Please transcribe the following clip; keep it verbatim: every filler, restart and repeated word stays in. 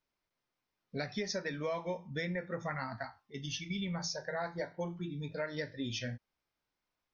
La chiesa del luogo venne profanata ed i civili massacrati a colpi di mitragliatrice.